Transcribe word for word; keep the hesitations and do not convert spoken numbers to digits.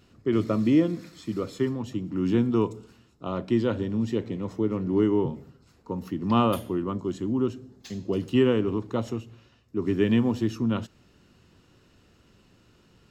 pero también si lo hacemos incluyendo a aquellas denuncias que no fueron luego confirmadas por el Banco de Seguros, en cualquiera de los dos casos lo que tenemos es una